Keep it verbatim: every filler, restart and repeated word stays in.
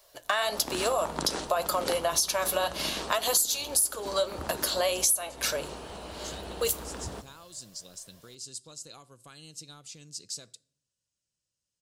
and beyond by Condé Nast Traveller, and her students call them a clay sanctuary. With thousands less than braces, plus they offer financing options, except